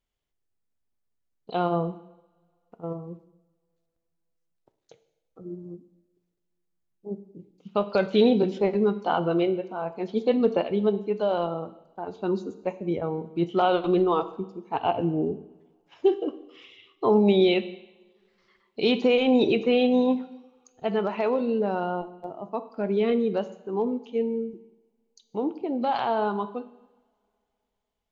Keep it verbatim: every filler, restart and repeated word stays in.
اه. اه. أمم. فكرتيني بالفيلم بتاع زمان، بتاع كان في فيلم تقريبا كده بتاع الفانوس السحري، او بيطلع له منه عفريت ويحقق له امنيات. ايه تاني؟ ايه تاني؟ انا بحاول آه، افكر يعني، بس ممكن. ممكن بقى ما كنت.